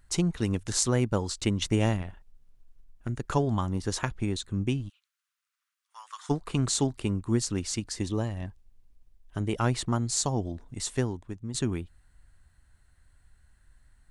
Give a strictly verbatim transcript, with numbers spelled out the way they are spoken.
tinkling of the sleigh bells tinge the air, and the coalman is as happy as can be, while the hulking, sulking grizzly seeks his lair, and the iceman's soul is filled with misery.